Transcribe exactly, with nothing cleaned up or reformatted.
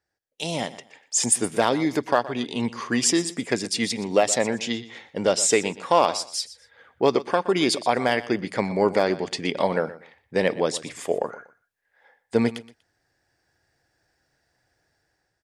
And since the value of the property increases because it's using less energy and thus saving costs, well, the property has automatically become more valuable to the owner than it was before. The me-